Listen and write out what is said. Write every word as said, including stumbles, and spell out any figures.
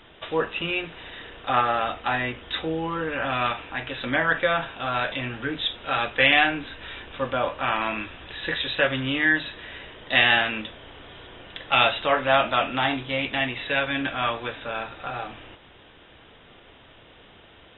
fourteen, uh, I toured, uh, I guess, America uh, in Roots uh, bands for about um, six or seven years, and uh, started out about ninety-eight, ninety-seven uh, with uh, uh,